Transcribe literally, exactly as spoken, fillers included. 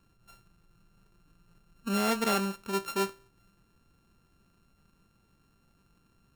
мелодрама вкл